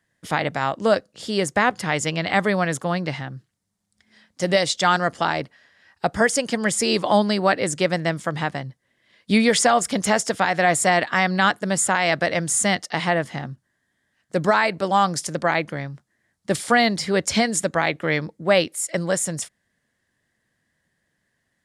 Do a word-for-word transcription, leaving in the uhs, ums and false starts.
fight about, look, he is baptizing and everyone is going to him. To this, John replied, a person can receive only what is given them from heaven. You yourselves can testify that I said, I am not the Messiah, but am sent ahead of him. The bride belongs to the bridegroom. The friend who attends the bridegroom waits and listens.